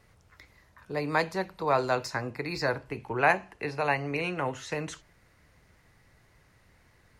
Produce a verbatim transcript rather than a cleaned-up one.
La imatge actual del Sant Crist articulat és de l'any mil nou-cents quaranta.